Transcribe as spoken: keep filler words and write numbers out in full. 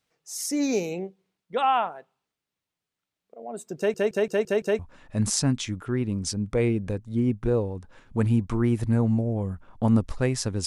seeing God. But I want us to take, take, take, take, take, take. And sent you greetings and bade that ye build, when he breathed no more, on the place of his